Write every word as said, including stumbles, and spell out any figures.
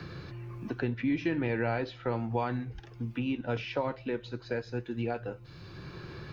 The confusion may arise from one being a short-lived successor to the other.